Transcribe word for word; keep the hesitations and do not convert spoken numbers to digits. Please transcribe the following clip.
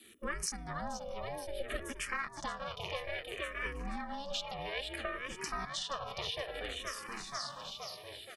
Once in those years, the trapped on the air, they rearranged the music to ensure the ship.